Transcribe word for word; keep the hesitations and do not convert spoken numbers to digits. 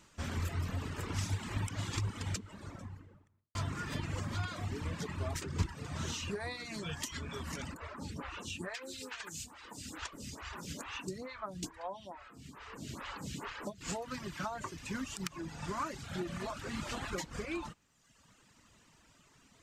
Shame. Shame. Shame on you all. Upholding the Constitution, you're right. You're, you took the bait.